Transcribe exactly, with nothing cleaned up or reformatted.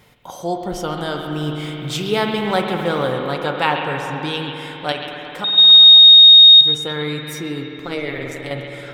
whole persona of me GMing like a villain, like a bad person, being like adversary to players, and